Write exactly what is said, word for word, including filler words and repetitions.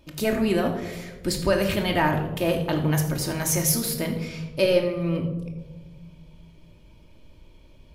Cualquier ruido pues puede generar que algunas personas se asusten. Eh,